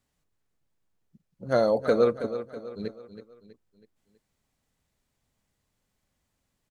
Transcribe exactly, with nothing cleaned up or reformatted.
Ha, o kadar.